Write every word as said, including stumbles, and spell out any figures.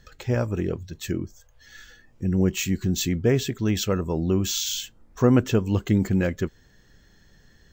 cavity of the tooth, in which you can see basically sort of a loose, primitive-looking connective.